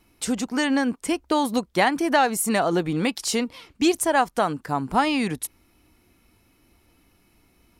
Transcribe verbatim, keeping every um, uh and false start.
Çocuklarının tek dozluk gen tedavisini alabilmek için bir taraftan kampanya yürütüyor.